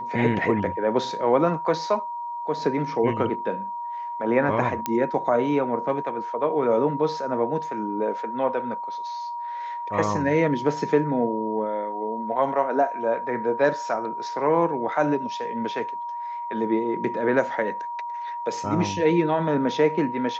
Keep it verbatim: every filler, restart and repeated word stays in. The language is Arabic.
في امم حتة قول حتة لي. كده. بص، أولا قصة القصة دي مشوقة امم جدا، مليانة اه. تحديات واقعية مرتبطة بالفضاء والعلوم. بص أنا بموت في ال- في النوع ده من القصص. بتحس إن اه. هي مش بس فيلم و- ومغامرة، لا لا، ده, ده درس على الإصرار وحل المشا- المشاكل اللي بي- بتقابلها في حياتك. بس دي مش اه. أي نوع من المشاكل، دي مشاكل